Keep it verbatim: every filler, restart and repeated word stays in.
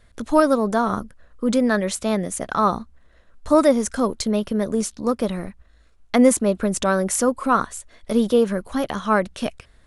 The poor little dog, who didn't understand this at all, pulled at his coat to make him at least look at her, and this made Prince Darling so cross that he gave her quite a hard kick.